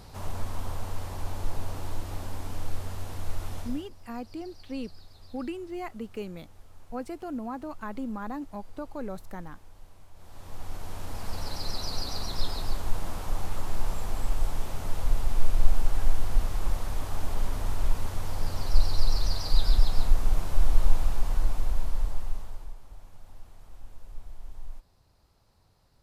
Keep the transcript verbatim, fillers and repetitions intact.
ᱢᱤᱫ item trip ᱦᱩᱰᱤᱧ ᱨᱮᱭᱟᱜ ᱨᱤᱠᱟᱹᱭ ᱢᱮ, ᱚᱡᱮᱫᱚ ᱱᱚᱣᱟ ᱫᱚ ᱟᱹᱰᱤ ᱢᱟᱨᱟᱝ ᱚᱠᱛᱚ ᱠᱚ ᱞᱚᱥᱠᱟᱱᱟ ᱾